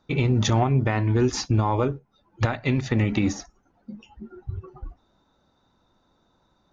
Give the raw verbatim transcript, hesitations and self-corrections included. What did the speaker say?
In John Banville's novel "The Infinities".